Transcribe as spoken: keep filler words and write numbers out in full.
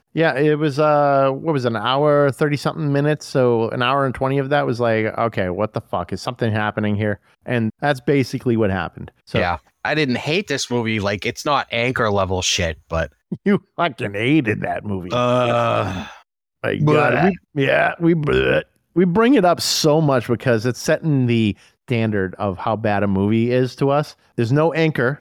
Yeah, it was, uh, what was it, an hour, thirty-something minutes, so an hour and twenty of that was like, okay, what the fuck? Is something happening here? And that's basically what happened. So, yeah, I didn't hate this movie. Like, it's not Anchor level shit, but... You fucking hated that movie. Uh, My God, we, yeah, we, we bring it up so much because it's setting the standard of how bad a movie is to us. There's no anchor